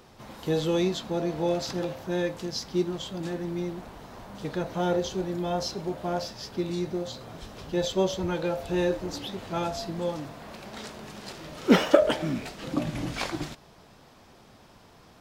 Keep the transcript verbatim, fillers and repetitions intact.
και ζωής χορηγός ελθέ και σκήνωσον ερημήν και καθάρισον ημάς από πάσης κυλίδος και σώσον αγαθέ της ψυχάς ημών.